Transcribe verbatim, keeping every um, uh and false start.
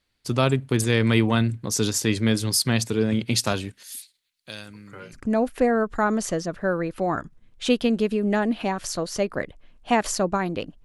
estudar e depois é meio ano, ou seja, seis meses, um semestre em, em estágio. Um... Okay. No fairer promises of her reform. She can give you none half so sacred, half so binding.